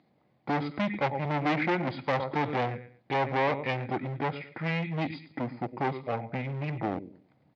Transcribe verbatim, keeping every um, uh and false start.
The speed of innovation is faster than ever and the industry needs to focus on being nimble.